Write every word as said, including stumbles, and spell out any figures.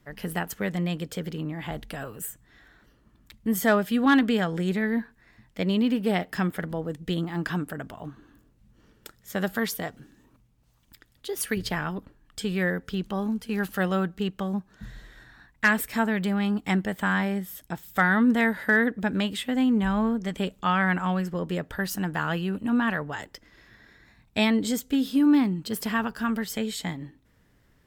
because that's where the negativity in your head goes. And so if you want to be a leader, then you need to get comfortable with being uncomfortable. So the first step, just reach out to your people, to your furloughed people. Ask how they're doing, empathize, affirm their hurt, but make sure they know that they are and always will be a person of value no matter what. And just be human, just to have a conversation.